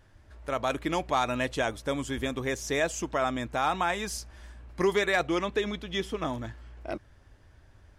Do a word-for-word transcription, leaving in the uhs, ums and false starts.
Trabalho que não para, né, Tiago? Estamos vivendo recesso parlamentar, mas para o vereador não tem muito disso não, né? É.